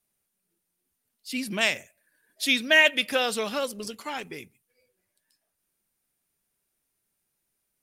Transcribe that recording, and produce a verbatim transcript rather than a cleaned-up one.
She's mad. She's mad because her husband's a crybaby.